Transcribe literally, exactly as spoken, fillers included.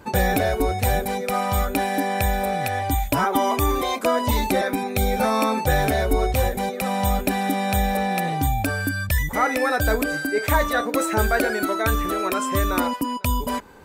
Daudi ekaji akoko sambanya memboga ntemwe mwana sena